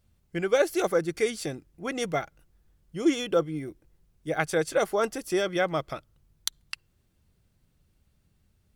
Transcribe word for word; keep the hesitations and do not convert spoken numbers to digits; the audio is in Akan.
University of Education Winneba U U W yɛ akyerɛkyerɛfoɔ ntetewbea mapa.